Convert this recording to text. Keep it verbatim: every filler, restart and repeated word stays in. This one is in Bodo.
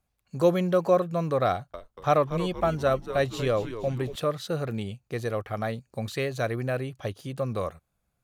गबिन्दगढ़ दन्दरा भारतनि पान्जाब राज्योआव अमृतसर सोहोरनि गेजेराव थानाय गंसे जारिमिनारि फाइखि दन्दर।